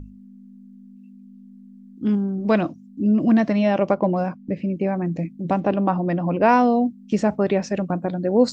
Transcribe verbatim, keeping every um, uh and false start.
Mm, bueno, una tenida de ropa cómoda, definitivamente. Un pantalón más o menos holgado, quizás podría ser un pantalón de buzo.